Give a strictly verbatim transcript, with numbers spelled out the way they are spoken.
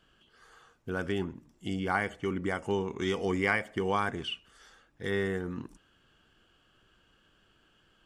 Δηλαδή η ΑΕΚ και ο Ολυμπιακός, ο ΑΕΚ και ο Άρης ε,